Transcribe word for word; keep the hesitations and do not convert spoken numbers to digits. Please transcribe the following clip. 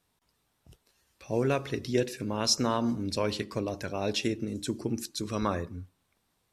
Paula plädiert für Maßnahmen, um solche Kollateralschäden in Zukunft zu vermeiden.